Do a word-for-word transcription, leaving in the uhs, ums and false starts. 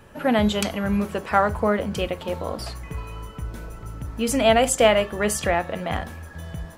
print engine and remove the power cord and data cables. Use an anti-static wrist strap and mat.